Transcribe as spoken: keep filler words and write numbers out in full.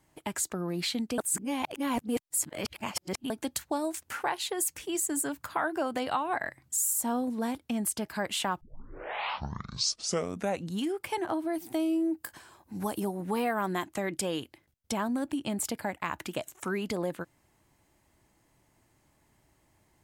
Expiration dates like the twelve precious pieces of cargo they are. So let Instacart shop so that you can overthink what you'll wear on that third date. Download the Instacart app to get free delivery.